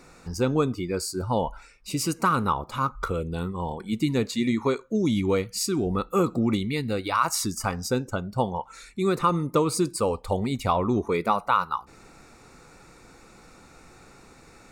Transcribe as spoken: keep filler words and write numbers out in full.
产生问题的时候，其实大脑它可能哦一定的几率会误以为是我们颚骨里面的牙齿产生疼痛哦，因为他们都是走同一条路回到大脑。